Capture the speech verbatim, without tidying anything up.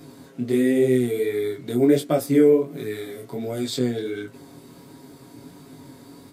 de, de un espacio eh, como es el